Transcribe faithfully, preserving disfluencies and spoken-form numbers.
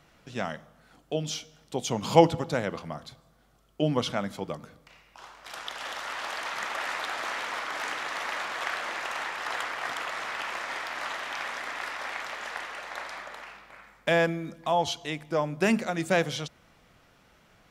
jaar ons tot zo'n grote partij hebben gemaakt. Onwaarschijnlijk veel dank. En als ik dan denk aan die vijfenzestig...